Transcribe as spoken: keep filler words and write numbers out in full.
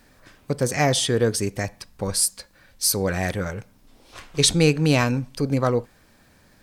Ott az első rögzített poszt szól erről. És még milyen tudnivaló?